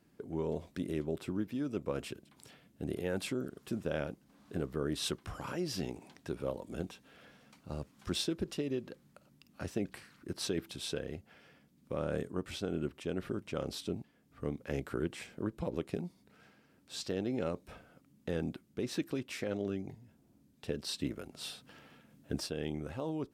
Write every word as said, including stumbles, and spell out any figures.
will be able to review the budget? And the answer to that, in a very surprising development, uh, precipitated, I think it's safe to say, by Representative Jennifer Johnston from Anchorage, a Republican, standing up and basically channeling Ted Stevens and saying, the hell with